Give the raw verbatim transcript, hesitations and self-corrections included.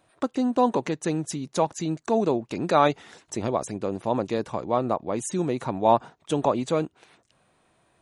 北京當局嘅政治作戰高度警戒。正喺華盛頓訪問嘅台灣立委蕭美琴話：中國已將